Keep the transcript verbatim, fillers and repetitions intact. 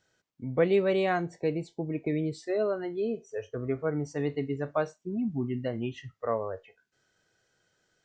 Боливарианская республика Венесуэла надеется, что в реформе Совета Безопасности не будет дальнейших проволочек.